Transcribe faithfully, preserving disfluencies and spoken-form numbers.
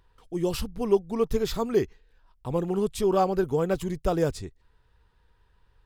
ওই অসভ্য লোকগুলোর থেকে সামলে। আমার মনে হচ্ছে ওরা আমাদের গয়না চুরির তালে আছে।